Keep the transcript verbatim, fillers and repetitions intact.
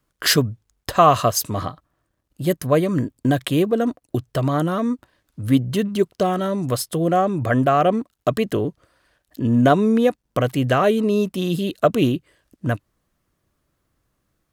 क्षुब्धाः स्मः यत् वयं न केवलं उत्तमानां विद्युद्युक्तानां वस्तूनां भण्डारम् अपितु नम्यप्रतिदायनीतीः अपि न प्राप्तवन्तः।